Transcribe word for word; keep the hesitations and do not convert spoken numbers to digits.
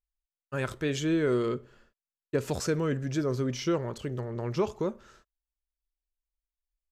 un R P G euh, qui a forcément eu le budget dans The Witcher ou un truc dans, dans le genre, quoi.